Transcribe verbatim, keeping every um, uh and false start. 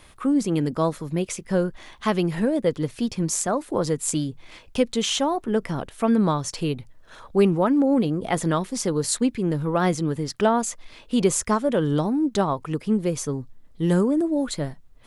cruising in the Gulf of Mexico, having heard that Lafitte himself was at sea, kept a sharp lookout from the masthead, when one morning, as an officer was sweeping the horizon with his glass, he discovered a long, dark-looking vessel, low in the water,